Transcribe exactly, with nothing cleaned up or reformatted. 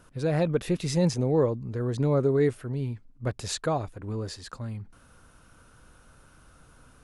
As I had but fifty cents in the world, there was no other way for me but to scoff at Willis's claim.